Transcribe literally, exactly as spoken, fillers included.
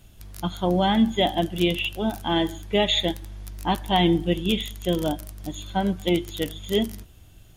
Аха уаанӡа абри ашәҟәы аазгаша аԥааимбар ихьӡала азхамҵаҩцәа рзы